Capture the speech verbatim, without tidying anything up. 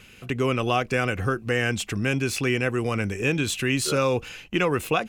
To go into lockdown, it hurt bands tremendously and everyone in the industry. So, you know, reflect